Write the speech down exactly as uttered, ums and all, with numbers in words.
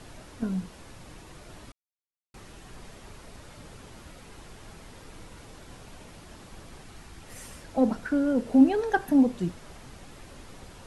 嗯。어, 막 그 공연 같은 것도 있-